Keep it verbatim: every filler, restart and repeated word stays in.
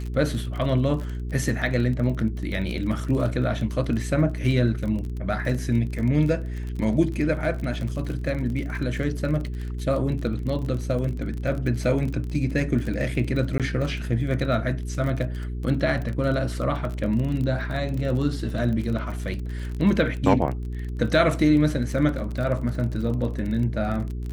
بس سبحان الله تحس الحاجه اللي انت ممكن يعني المخلوقه كده عشان خاطر السمك هي الكمون. ابقى حاسس ان الكمون ده موجود كده في حياتنا عشان خاطر تعمل بيه احلى شويه سمك، سواء وانت بتنضف، سواء وانت بتتبل، سواء وانت بتيجي تاكل في الاخر كده ترش رشه خفيفه كده على حته السمكه وانت قاعد تاكلها. لا الصراحه الكمون ده حاجه بص في قلبي كده حرفيا. المهم انت بحكي طبعا انت بتعرف تقلي مثلا السمك، او بتعرف مثلا تظبط ان انت